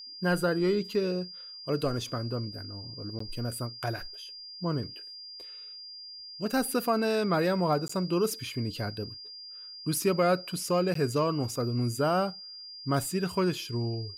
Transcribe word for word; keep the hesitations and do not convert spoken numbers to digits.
نظریه‌ای که حالا دانشمندان میدن ولی ممکن اصلا غلط باشه، ما نمیدونیم. متاسفانه مریم مقدس هم درست پیش بینی کرده بود. روسیه باید تو سال هزار و نهصد و نوزده مسیر خودش رو